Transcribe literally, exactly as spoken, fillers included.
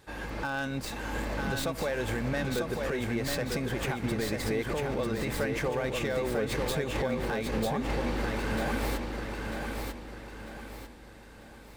and the software has remembered the, the previous settings, which happened to be this vehicle. Well, the differential ratio was two point eight one.